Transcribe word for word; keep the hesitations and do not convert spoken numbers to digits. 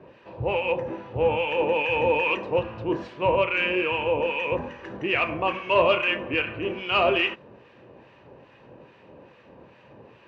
Oh, oh, totus floreo, viam amore virginali.